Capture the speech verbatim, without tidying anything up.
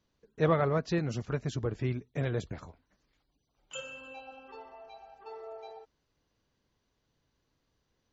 Eva Galvache nos ofrece su perfil en El Espejo.